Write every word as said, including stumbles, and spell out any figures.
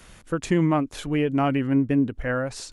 For two months we had not even been to Paris.